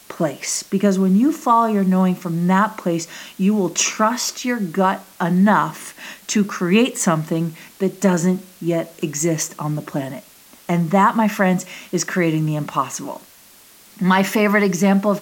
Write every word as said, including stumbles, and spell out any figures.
place. Because when you follow your knowing from that place, you will trust your gut enough to create something that doesn't yet exist on the planet. And that, my friends, is creating the impossible. My favorite example of